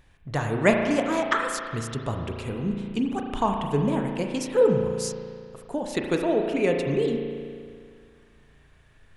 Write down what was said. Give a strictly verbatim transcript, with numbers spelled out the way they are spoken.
Directly I asked Mister Bundercombe in what part of America his home was. Of course, it was all clear to me.